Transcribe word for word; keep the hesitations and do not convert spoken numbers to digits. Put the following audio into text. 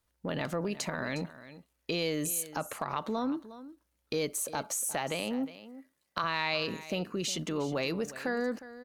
whenever we turn is a problem. It's upsetting. I think we should do away with curb